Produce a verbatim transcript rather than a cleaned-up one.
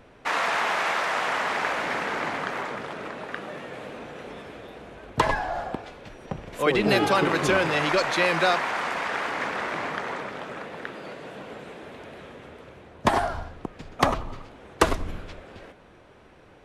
Oh, he didn't have time to return there. He got jammed up.